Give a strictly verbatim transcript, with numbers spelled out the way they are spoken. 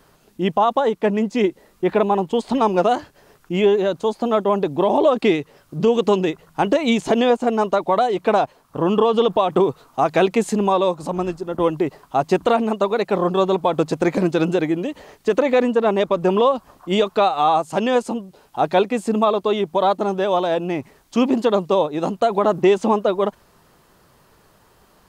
ఈ పాప ఇక్కడి నుంచి ఇక్కడ మనం చూస్తున్నాం కదా, ఈ చూస్తున్నటువంటి గృహలోకి దూకుతుంది. అంటే ఈ సన్నివేశాన్ని అంతా కూడా ఇక్కడ రెండు రోజుల పాటు ఆ కల్కి సినిమాలో సంబంధించినటువంటి ఆ చిత్రాన్ని అంతా కూడా ఇక్కడ రెండు రోజుల పాటు చిత్రీకరించడం జరిగింది. చిత్రీకరించిన నేపథ్యంలో ఈ యొక్క ఆ సన్నివేశం ఆ కల్కి సినిమాలతో ఈ పురాతన దేవాలయాన్ని చూపించడంతో ఇదంతా కూడా దేశం అంతా కూడా